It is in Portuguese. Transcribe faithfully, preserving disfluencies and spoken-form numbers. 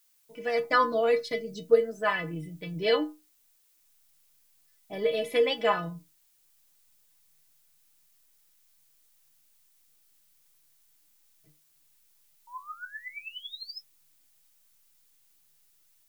que vai até o norte ali de Buenos Aires, entendeu? É- Esse é legal.